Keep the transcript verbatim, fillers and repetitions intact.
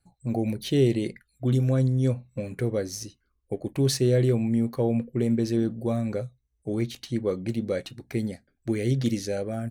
ng'omuceere gulimwa nnyo mu ntobazi okutuusa eyali omumyuka w'omukulembeze w'eggwanga Oweekitiibwa Gilbert Bukenya bwe yayigiriza abantu